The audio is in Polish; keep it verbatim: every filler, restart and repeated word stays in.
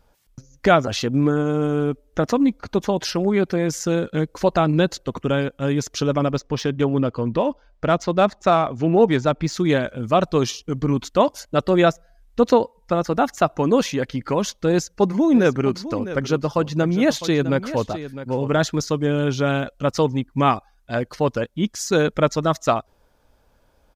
Zgadza się. Pracownik to, co otrzymuje, to jest kwota netto, która jest przelewana bezpośrednio mu na konto. Pracodawca w umowie zapisuje wartość brutto, natomiast to, co pracodawca ponosi, jaki koszt, to jest podwójne to jest brutto, podwójne także brutto. dochodzi nam także jeszcze jedna nam kwota. Jeszcze jedna Wyobraźmy sobie, że pracownik ma kwotę X, pracodawca